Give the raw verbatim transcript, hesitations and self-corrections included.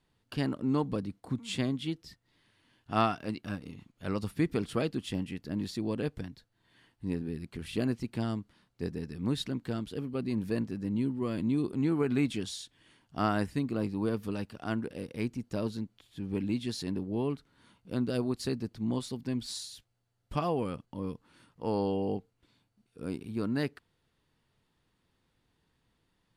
can nobody could change it. Uh, uh, a lot of people try to change it, and you see what happened. The, the Christianity come, the, the the Muslim comes. Everybody invented a new new new religious. Uh, I think like we have like eighty thousand religious in the world, and I would say that most of them's power or or uh, your neck.